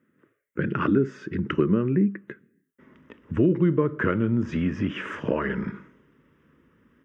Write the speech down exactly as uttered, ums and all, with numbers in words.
wenn alles in Trümmern liegt? Worüber können Sie sich freuen?